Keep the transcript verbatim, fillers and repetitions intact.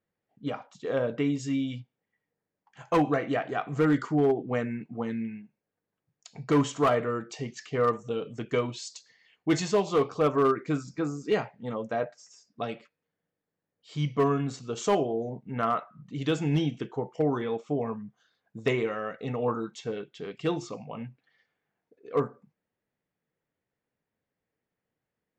yeah, uh, Daisy. Oh, right, yeah, yeah, very cool when when Ghost Rider takes care of the the ghost, which is also clever because because yeah, you know, that's like he burns the soul, not he doesn't need the corporeal form there in order to to kill someone, or